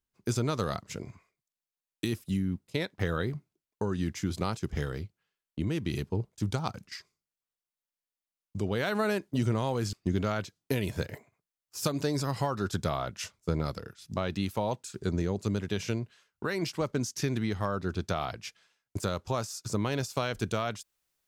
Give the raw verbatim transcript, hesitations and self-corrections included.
is another option. If you can't parry, or you choose not to parry, you may be able to dodge. The way I run it, you can always, you can dodge anything. Some things are harder to dodge than others. By default, in the Ultimate Edition, ranged weapons tend to be harder to dodge. It's a plus, it's a minus five to dodge.